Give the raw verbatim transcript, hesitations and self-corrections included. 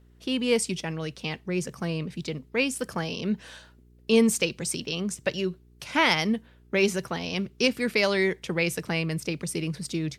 habeas, you generally can't raise a claim if you didn't raise the claim in state proceedings, but you can raise the claim if your failure to raise the claim in state proceedings was due to